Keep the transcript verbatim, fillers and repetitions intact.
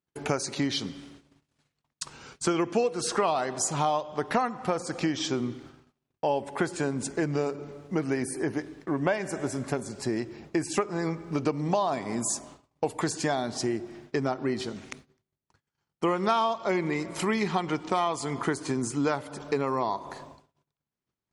persecution. So the report describes how the current persecution of Christians in the Middle East, if it remains at this intensity, is threatening the demise of Christianity in that region. There are now only three hundred thousand Christians left in Iraq.